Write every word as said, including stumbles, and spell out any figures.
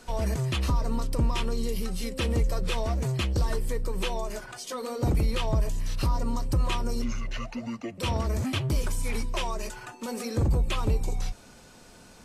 और हार मत मानो यही जीतने का दौर, लाइफ एक वॉर है, स्ट्रगल अभी और है, हार मत मानो यही जीतने का दौर है, एक सीढ़ी और है मंजिलों को पाने को।